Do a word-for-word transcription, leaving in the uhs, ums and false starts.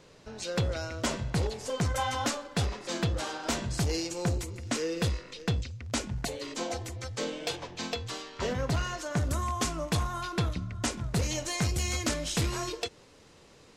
Comes around, goes around, comes around. Same old day, same old day. There was an old woman living in a shoe.